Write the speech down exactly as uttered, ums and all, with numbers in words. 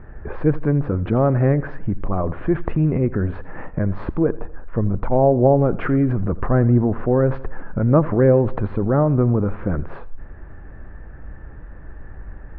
assistance of John Hanks, he plowed fifteen acres and split from the tall walnut trees of the primeval forest enough rails to surround them with a fence.